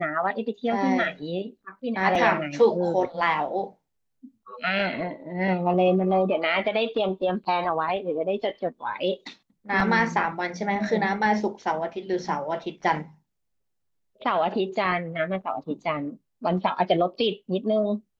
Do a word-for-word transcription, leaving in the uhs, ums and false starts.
นะว่าเอ๊ะไปเที่ยวใช่ที่ไหนพักที่ไหนอ่าอะไรถามยังไงถูกเออคนแล้วอ่าอ่าอ่ามาเลยมาเลยเดี๋ยวนะจะได้เตรียมเตรียมแพลนเอาไว้หรือจะได้จดจดไว้อืน้ามมาสามวันใช่ไหมคือน้ามาศุกร์เสาร์อาทิตย์หรือเสาร์อาทิตย์จันทร์เสาร์อาทิตย์จันทร์นะมาเสาร์อาทิตย์จันทร์วันเสาร์อาจจะรถติดนิดนึง